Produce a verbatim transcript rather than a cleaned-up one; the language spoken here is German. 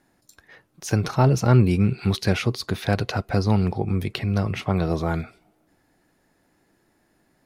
Zentrales Anliegen muss der Schutz gefährdeter Personengruppen wie Kinder und Schwangere sein.